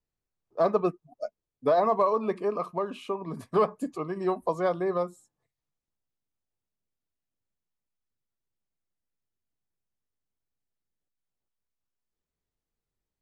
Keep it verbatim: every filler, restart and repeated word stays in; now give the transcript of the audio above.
انا بس ده انا بقول لك ايه الاخبار الشغل دلوقتي تقولي لي يوم فظيع ليه بس؟